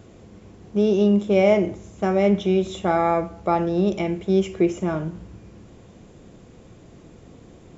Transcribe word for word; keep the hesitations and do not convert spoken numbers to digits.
Lee Ek Tieng Samuel G Sarangapani and P Krishnan